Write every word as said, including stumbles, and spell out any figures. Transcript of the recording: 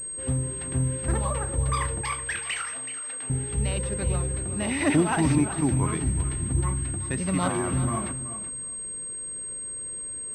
Neću da gledam. Ne, kulturni krugovi. Idemo odmah.